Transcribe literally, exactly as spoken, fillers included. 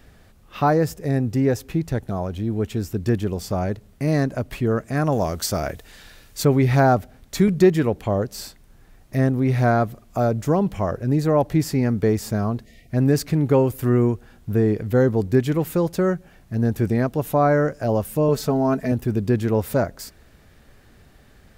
highest end D S P technology, which is the digital side, and a pure analog side. So we have two digital parts, and we have a drum part, and these are all P C M-based sound, and this can go through the variable digital filter, and then through the amplifier, L F O, so on, and through the digital effects.